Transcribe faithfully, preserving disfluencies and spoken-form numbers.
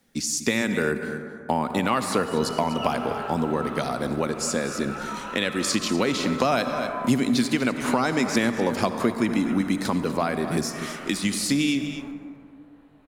standard on, in our circles on the Bible, on the Word of God and what it says in, in every situation. But even just giving a prime example of how quickly be, we become divided is, is you see